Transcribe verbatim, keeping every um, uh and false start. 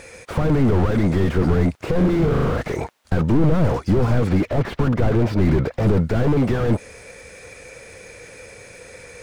Finding the right engagement ring can be nerve-wracking. At Blue Nile, you'll have the expert guidance needed and a diamond guarantee.